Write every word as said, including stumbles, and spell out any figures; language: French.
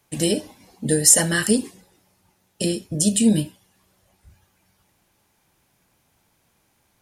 D de Samarie et d'Idumée.